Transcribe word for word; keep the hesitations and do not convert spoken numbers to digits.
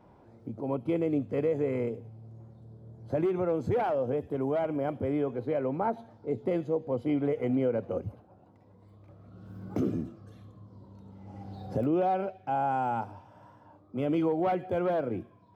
y como tienen interés de salir bronceados de este lugar, me han pedido que sea lo más extenso posible en mi oratoria. Saludar a mi amigo Walter Berry,